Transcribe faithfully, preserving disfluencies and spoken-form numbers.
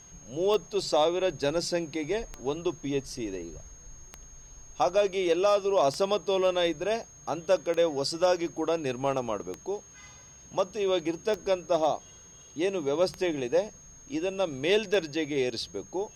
ಮೂವತ್ತು ಸಾವಿರ ಜನಸಂಖ್ಯೆಗೆ ಒಂದು ಪಿ ಎಚ್ ಸಿ ಇದೆ ಈಗ. ಹಾಗಾಗಿ ಎಲ್ಲಾದರೂ ಅಸಮತೋಲನ ಇದ್ದರೆ ಅಂಥ ಕಡೆ ಹೊಸದಾಗಿ ಕೂಡ ನಿರ್ಮಾಣ ಮಾಡಬೇಕು. ಮತ್ತು ಇವಾಗಿರ್ತಕ್ಕಂತಹ ಏನು ವ್ಯವಸ್ಥೆಗಳಿದೆ ಇದನ್ನು ಮೇಲ್ದರ್ಜೆಗೆ ಏರಿಸಬೇಕು.